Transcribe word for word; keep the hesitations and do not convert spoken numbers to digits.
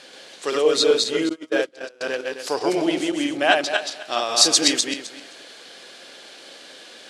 For those of you that, uh, that for whom we've, we've met uh, since we've